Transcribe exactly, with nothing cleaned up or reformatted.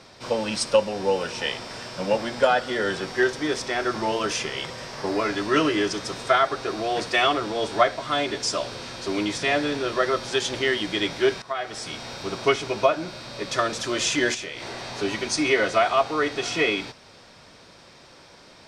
Coalise double roller shade. And what we've got here is, it appears to be a standard roller shade, but what it really is, it's a fabric that rolls down and rolls right behind itself. So when you stand in the regular position here, you get a good privacy. With a push of a button, it turns to a sheer shade. So as you can see here, as I operate the shade,